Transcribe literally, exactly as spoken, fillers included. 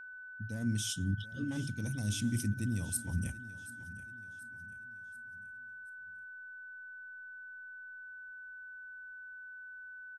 ده مش مش ده المنطق اللي احنا عايشين بيه في الدنيا اصلا يعني.